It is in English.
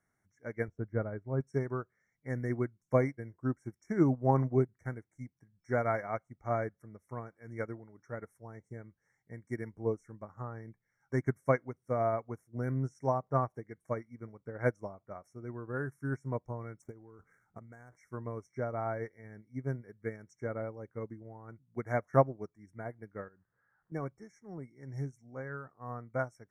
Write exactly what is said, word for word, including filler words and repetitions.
against the Jedi's lightsaber, and they would fight in groups of two. One would kind of keep the Jedi occupied from the front, and the other one would try to flank him and get him blows from behind. They could fight with uh, with limbs lopped off. They could fight even with their heads lopped off. So they were very fearsome opponents. They were a match for most Jedi, and even advanced Jedi like Obi-Wan would have trouble with these Magna Guard. Now, additionally, in his lair on Vassek